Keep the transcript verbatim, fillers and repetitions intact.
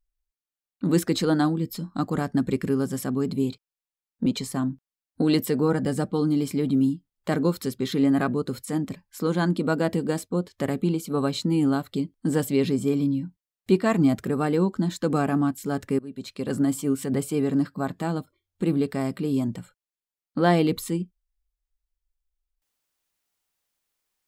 Выскочила на улицу, аккуратно прикрыла за собой дверь. Мичи-сан. Улицы города заполнились людьми. Торговцы спешили на работу в центр, служанки богатых господ торопились в овощные лавки за свежей зеленью. Пекарни открывали окна, чтобы аромат сладкой выпечки разносился до северных кварталов, привлекая клиентов. Лаяли псы.